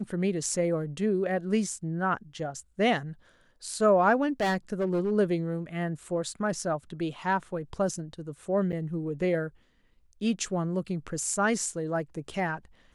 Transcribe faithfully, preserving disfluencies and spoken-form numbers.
for me to say or do, at least not just then. So I went back to the little living room and forced myself to be halfway pleasant to the four men who were there, each one looking precisely like the cat,